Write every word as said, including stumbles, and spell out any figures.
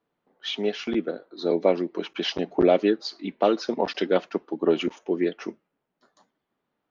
Śmieszliwe! Zauważył pośpiesznie kulawiec i palcem ostrzegawczo pogroził w powietrzu.